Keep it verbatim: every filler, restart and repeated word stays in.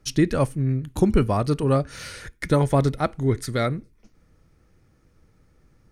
steht, auf einen Kumpel wartet oder darauf wartet, abgeholt zu werden.